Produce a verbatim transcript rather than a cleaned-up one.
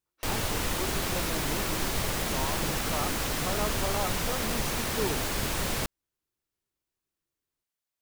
ಫಳ ಫಳ ಅಂತ ಮಿಂಚಿತು.